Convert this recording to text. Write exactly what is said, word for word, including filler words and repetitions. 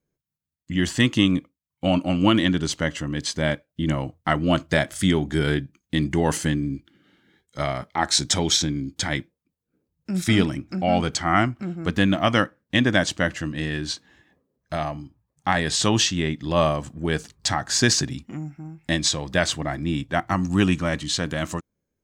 you're thinking on, on one end of the spectrum, it's that, you know, I want that feel good endorphin, uh, oxytocin type mm-hmm. feeling mm-hmm. all the time. Mm-hmm. But then the other end of that spectrum is, um, I associate love with toxicity. Mm-hmm. And so that's what I need. I'm really glad you said that. And for